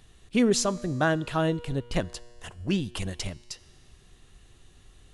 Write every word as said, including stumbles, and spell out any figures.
Here is something mankind can attempt, that we can attempt.